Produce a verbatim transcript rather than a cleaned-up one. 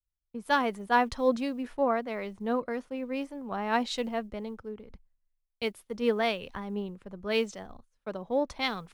Besides, as I've told you before, there is no earthly reason why I should have been included. It's the delay, I mean, for the Blaisdells, for the whole town,